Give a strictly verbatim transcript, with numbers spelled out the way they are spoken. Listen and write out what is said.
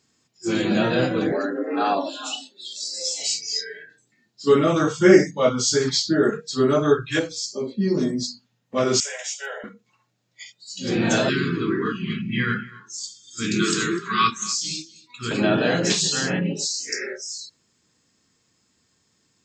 To another, the word of knowledge. To another, faith by the same Spirit. To another, gifts of healings by the same Spirit. To another, the working of miracles. To another, prophecy. To another, discerning of spirits.